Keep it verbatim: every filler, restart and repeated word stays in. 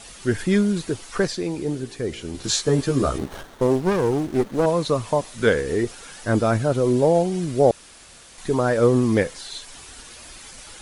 refused a pressing invitation to stay to lunch, although it was a hot day, and I had a long walk to my own mess.